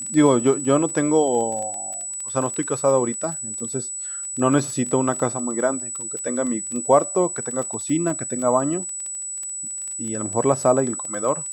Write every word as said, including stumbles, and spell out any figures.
digo, yo, yo no tengo, o sea, no estoy casado ahorita, entonces no necesito una casa muy grande, con que tenga mi, un cuarto, que tenga cocina, que tenga baño y a lo mejor la sala y el comedor.